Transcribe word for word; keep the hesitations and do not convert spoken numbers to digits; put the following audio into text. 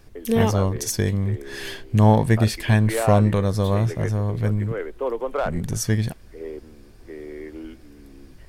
Ja. Also deswegen, no, wirklich kein Front oder sowas. Also wenn, das ist wirklich